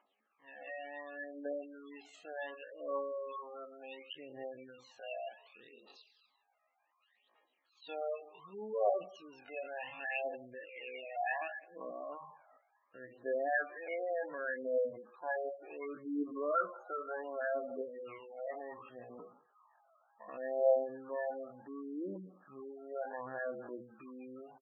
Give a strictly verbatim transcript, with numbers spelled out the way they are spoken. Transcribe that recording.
And then we said, oh, making him sassy. So who else is gonna have the at? Well, if they have am or no type A B blood, so they have the antigen. And then B, who's gonna have the B?